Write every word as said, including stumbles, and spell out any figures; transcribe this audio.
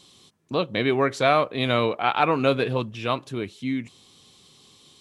Look, maybe it works out. You know, I, I don't know that he'll jump to a huge